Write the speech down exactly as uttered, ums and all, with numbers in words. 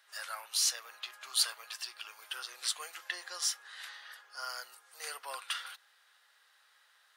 around seventy to seventy-three kilometers, and it's going to take us uh, near about